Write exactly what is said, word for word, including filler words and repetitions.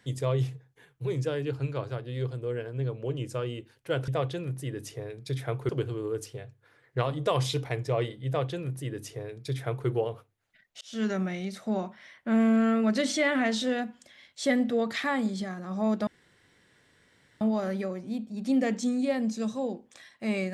拟交易，模拟交易就很搞笑，就有很多人那个模拟交易赚一到真的自己的钱，就全亏特别特别多的钱，然后一到实盘交易，一到真的自己的钱就全亏光了。是的，没错。嗯，我这先还是先多看一下，然后等我有一一定的经验之后，哎。